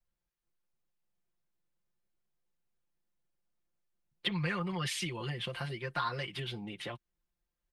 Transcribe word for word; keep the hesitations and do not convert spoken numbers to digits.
就没有那么细。我跟你说，它是一个大类，就是你只要